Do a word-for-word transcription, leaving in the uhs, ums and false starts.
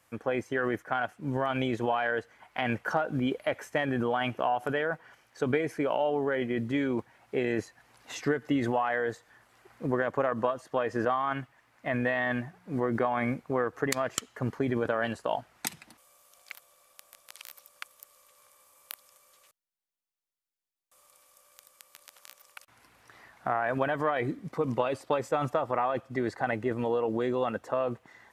in place here. We've kind of run these wires and cut the extended length off of there. So basically all we're ready to do is strip these wires. We're going to put our butt splices on, and then we're going, we're pretty much completed with our install. Alright, whenever I put butt splices on stuff, what I like to do is kind of give them a little wiggle and a tug.